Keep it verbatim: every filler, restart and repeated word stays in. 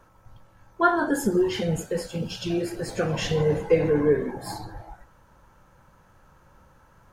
One of the solutions is to introduce disjunction with over rules.